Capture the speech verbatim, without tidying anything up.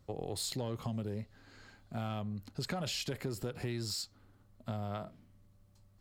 or slow comedy. Um, his kind of shtick is that he's uh,